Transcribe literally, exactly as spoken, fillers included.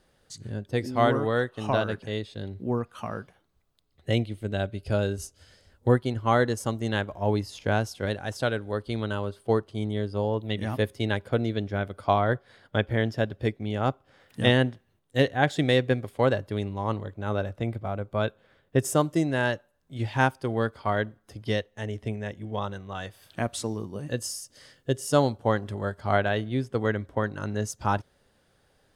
Yeah, it takes hard work, work and hard. dedication. Work hard. Thank you for that, because working hard is something I've always stressed, right? I started working when I was fourteen years old, maybe yep. fifteen. I couldn't even drive a car. My parents had to pick me up. Yep. And it actually may have been before that, doing lawn work, now that I think about it. But it's something that you have to work hard to get anything that you want in life. Absolutely. It's it's so important to work hard. I use the word important on this podcast.